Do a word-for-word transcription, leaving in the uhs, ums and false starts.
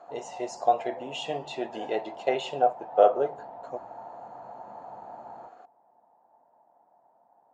Is his contribution to the education of the public